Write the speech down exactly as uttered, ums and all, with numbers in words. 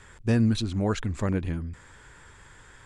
Then Missus Morse confronted him.